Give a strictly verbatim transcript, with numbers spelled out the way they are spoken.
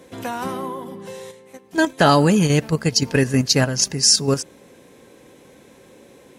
Natal é época de presentear as pessoas